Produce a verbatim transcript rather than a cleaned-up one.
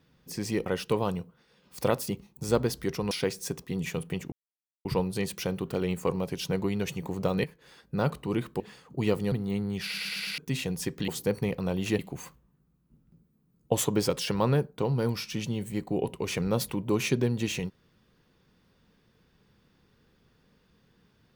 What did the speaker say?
decyzję o aresztowaniu. W Tracji zabezpieczono sześćset pięćdziesiąt pięć urządzeń sprzętu teleinformatycznego i nośników danych, na których ujawniono mniej niż tysięcy plików w wstępnej analizie plików. Osoby zatrzymane to mężczyźni w wieku od osiemnastu do siedemdziesięciu.